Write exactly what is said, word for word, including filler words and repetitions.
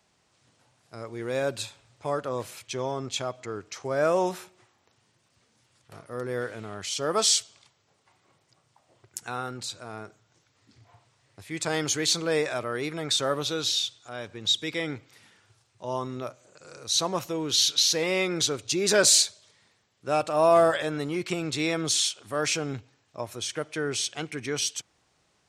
Uh, we read part of John chapter twelve uh, earlier in our service. And uh, a few times recently at our evening services, I've been speaking on uh, some of those sayings of Jesus that are in the New King James Version of the Scriptures introduced